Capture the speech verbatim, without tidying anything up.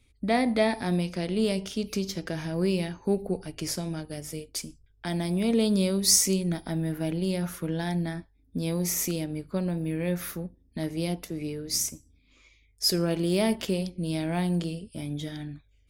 Dada amekalia kiti cha kahawia huku akisoma gazeti. Ana nywele nyeusi na amevalia fulana nyeusi ya mikono mirefu na viatu vyeusi. Suruali yake ni ya rangi ya njano.